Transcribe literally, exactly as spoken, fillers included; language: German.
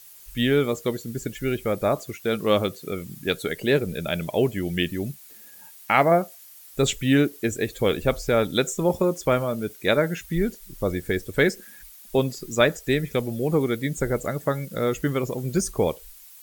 Spiel, was, glaube ich, so ein bisschen schwierig war darzustellen oder halt äh, ja zu erklären in einem Audiomedium. Aber das Spiel ist echt toll. Ich habe es ja letzte Woche zweimal mit Gerda gespielt, quasi Face-to-Face. Und seitdem, ich glaube Montag oder Dienstag hat es angefangen, äh, spielen wir das auf dem Discord.